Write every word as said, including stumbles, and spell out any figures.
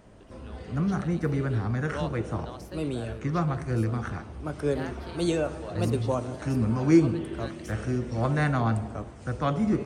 น้ำหนักนี่จะมีปัญหาไหมถ้าเข้าไปสอบไม่มีคิดว่ามาเกินหรือมาขาดมาเกินไม่เยอะไม่ถึงบอลคือเหมือนมาวิ่งแต่คือพร้อมแน่นอนแต่ตอนที่หยุด